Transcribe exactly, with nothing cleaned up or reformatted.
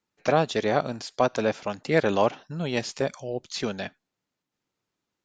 Retragerea în spatele frontierelor nu este o opțiune.